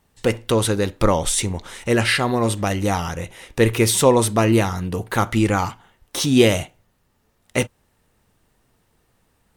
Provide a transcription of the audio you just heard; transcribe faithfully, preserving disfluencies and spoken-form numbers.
rispettose del prossimo e lasciamolo sbagliare, perché solo sbagliando capirà chi è